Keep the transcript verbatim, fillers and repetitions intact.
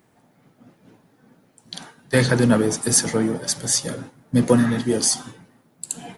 Deja de una vez ese rollo espacial, me pone nervioso.